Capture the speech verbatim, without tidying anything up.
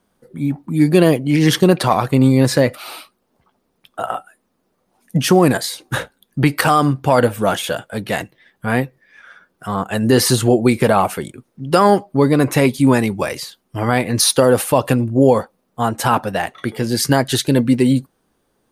you, you're gonna you're just gonna talk and you're gonna say, uh, join us, become part of Russia again, right? Uh, and this is what we could offer you. Don't, we're gonna take you anyways, all right? And start a fucking war on top of that, because it's not just gonna be the